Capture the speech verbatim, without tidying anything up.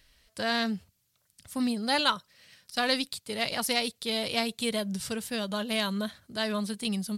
For min del da, så er det viktigere, altså jeg er, ikke, jeg er ikke redd for å føde alene. Det er uansett ingen som